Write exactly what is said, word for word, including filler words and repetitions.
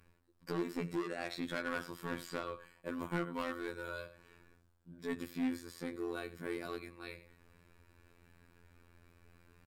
Khaleesi did actually try to wrestle first, so, and Mar- Marvin uh, did defuse the single leg very elegantly.